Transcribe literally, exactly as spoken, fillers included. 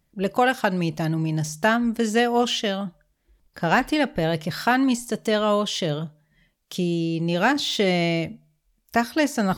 לכל אחד מאיתנו מן הסתם, וזה אושר. קראתי לפרק היכן מסתתר האושר, כי נראה שתכלס אנחנו